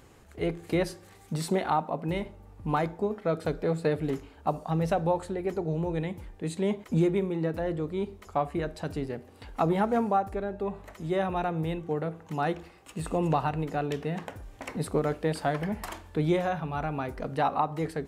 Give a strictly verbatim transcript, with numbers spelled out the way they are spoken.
एक केस जिसमें आप अपने माइक को रख सकते हो सेफली। अब हमेशा बॉक्स लेके तो घूमोगे नहीं, तो इसलिए ये भी मिल जाता है, जो कि काफ़ी अच्छा चीज़ है। अब यहाँ पे हम बात करें तो ये हमारा मेन प्रोडक्ट माइक, जिसको हम बाहर निकाल लेते हैं, इसको रखते हैं साइड में। तो ये है हमारा माइक। अब जा आप देख सकते